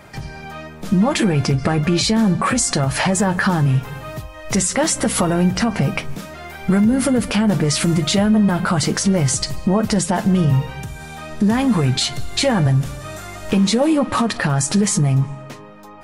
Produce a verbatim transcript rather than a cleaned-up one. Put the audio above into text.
Moderated by Bijan Christoph Hezarkhani. Discussed the following topic: removal of cannabis from the German narcotics list. What does that mean? Language: German. Enjoy your podcast listening.